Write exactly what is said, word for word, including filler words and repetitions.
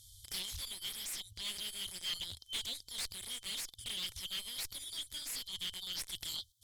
Alonso Noguera es un padre de Rodano, adultos corridos relacionados con una intensa vida doméstica.